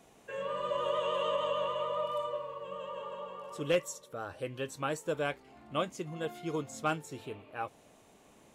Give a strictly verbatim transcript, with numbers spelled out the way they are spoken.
Zuletzt war Händels Meisterwerk neunzehnhundertvierundzwanzig in Erfurt